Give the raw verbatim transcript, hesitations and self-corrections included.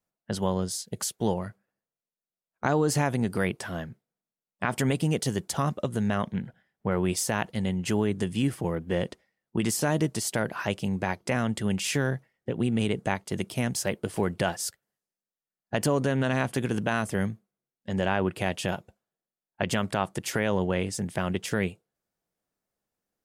as well as explore. I was having a great time. After making it to the top of the mountain, where we sat and enjoyed the view for a bit, we decided to start hiking back down to ensure that we made it back to the campsite before dusk. I told them that I have to go to the bathroom and that I would catch up. I jumped off the trail a ways and found a tree.